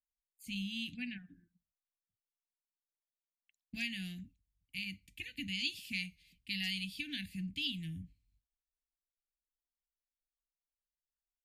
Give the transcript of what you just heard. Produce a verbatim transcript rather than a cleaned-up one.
Sí, bueno, bueno, eh, creo que te dije que la dirigió un argentino.